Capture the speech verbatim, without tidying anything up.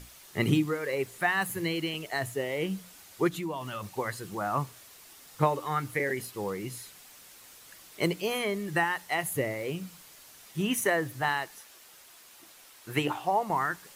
And he wrote a fascinating essay, which you all know, of course, as well, called On Fairy Stories. And in that essay, he says that the hallmark